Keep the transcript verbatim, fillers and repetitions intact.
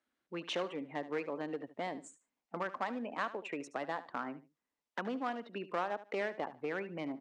We children had wriggled under the fence and were climbing the apple trees by that time, and we wanted to be brought up there that very minute.